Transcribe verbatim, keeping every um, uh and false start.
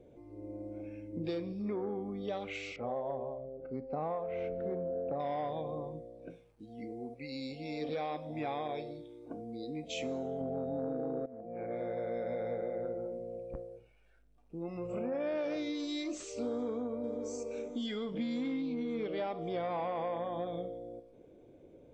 de nu-i așa cât aș cânta. Iubirea mea-i minciună. Tu-mi vrei, Iisus, iubirea mea,